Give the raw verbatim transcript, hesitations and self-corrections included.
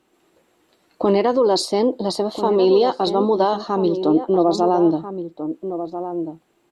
Quan era adolescent, la seva família es va mudar a Hamilton, Nova Zelanda.